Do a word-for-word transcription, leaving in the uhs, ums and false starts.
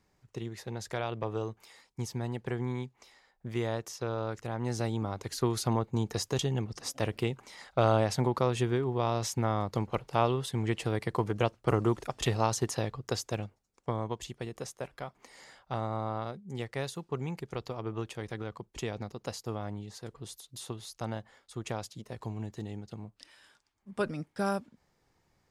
o kterých bych se dneska rád bavil. Nicméně první věc, která mě zajímá, tak jsou samotný testeři nebo testerky. Já jsem koukal, že vy u vás na tom portálu si může člověk jako vybrat produkt a přihlásit se jako tester, po případě testerka. A jaké jsou podmínky pro to, aby byl člověk takhle jako přijat na to testování, že se jako stane součástí té komunity, dejme tomu? Podmínka